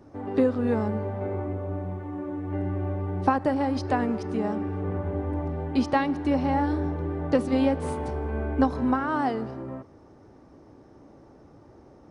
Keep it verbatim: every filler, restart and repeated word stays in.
berühren. Vater, Herr, ich danke dir. Ich danke dir, Herr, dass wir jetzt nochmal